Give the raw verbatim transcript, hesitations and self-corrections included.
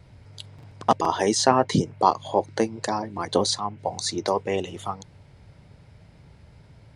爸爸喺沙田白鶴汀街買左三磅士多啤梨返屋企